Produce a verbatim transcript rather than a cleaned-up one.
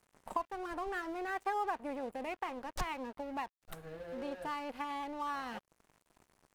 คบกันมาต้องนานไม่น่าเชื่อว่าแบบอยู่ๆจะได้แต่งก็แต่งอะกูแบบดีใจแทนว่ะ